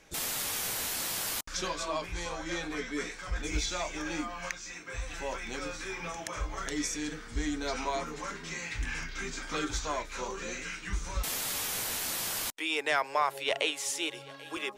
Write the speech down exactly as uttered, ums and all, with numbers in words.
Shots locked in, we in that bitch. Nigga shot with me. Fuck niggas. A-City, billionaire model. Play the star, fuck nigga. Billionaire Mafia, A-City. We the